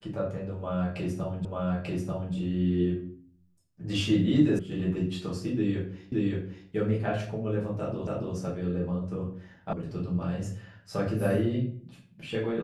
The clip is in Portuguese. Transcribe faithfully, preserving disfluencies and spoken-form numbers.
que está tendo uma questão, de- uma questão de, de cheerleaders, de líder de torcida, e, eu- e eu e eu me encaixo como levantador, levantador, sabe? Eu levanto a bola e tudo mais. Só que daí chegou